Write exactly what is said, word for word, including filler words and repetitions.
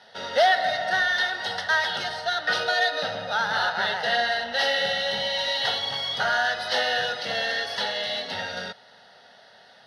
Every time I kiss somebody new, I pretending I'm still kissing you.